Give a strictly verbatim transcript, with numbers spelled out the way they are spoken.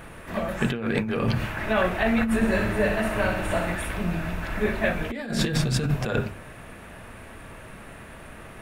Duolingo. No, I mean the, the, the Esperanto suffix in vocabulary. Yes, yes, I said that.